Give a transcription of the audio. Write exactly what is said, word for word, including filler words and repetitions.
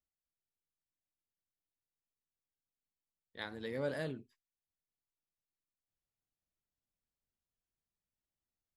يعني الإجابة القلب.